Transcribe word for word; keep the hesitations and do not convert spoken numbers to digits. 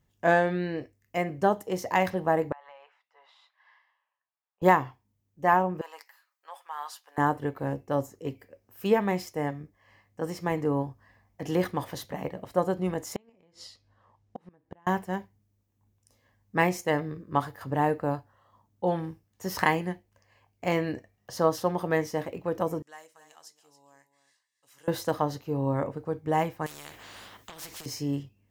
Um, en dat is eigenlijk waar ik bij leef. Dus ja, daarom wil ik nogmaals benadrukken dat ik via mijn stem, dat is mijn doel, het licht mag verspreiden. Of dat het nu met zingen is of met praten. Mijn stem mag ik gebruiken om te schijnen. En zoals sommige mensen zeggen, ik word altijd blij van je als ik je hoor. Of rustig als ik je hoor. Of ik word blij van je als ik je zie.